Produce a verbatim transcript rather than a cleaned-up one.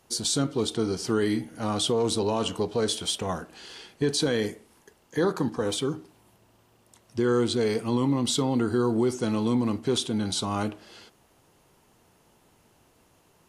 It's the simplest of the three, uh, so it was the logical place to start. It's a air compressor. There is a, an aluminum cylinder here with an aluminum piston inside.